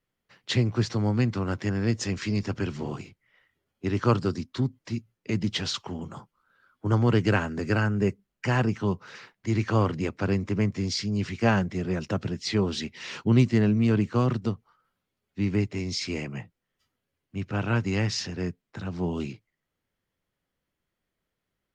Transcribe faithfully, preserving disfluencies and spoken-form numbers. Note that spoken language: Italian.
C'è in questo momento una tenerezza infinita per voi, il ricordo di tutti e di ciascuno, un amore grande, grande, carico di ricordi apparentemente insignificanti, in realtà preziosi, uniti nel mio ricordo, vivete insieme. Mi parrà di essere tra voi.